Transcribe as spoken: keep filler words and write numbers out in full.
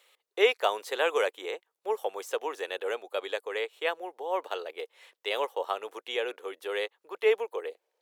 এই কাউন্সেলৰগৰাকীয়ে মোৰ সমস্যাবোৰ যেনেদৰে মোকাবিলা কৰে সেয়া মোৰ বৰ ভাল লাগে। তেওঁৰ সহানুভূতি আৰু ধৈৰ্য্যৰে গোটেইবোৰ কৰে।